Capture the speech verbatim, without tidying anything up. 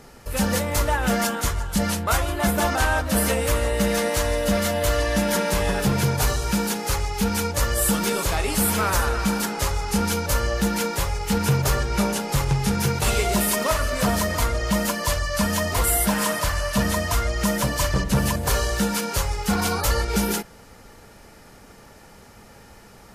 Canela, baila hasta amanecer. Sonido Carisma. Y el Scorpio.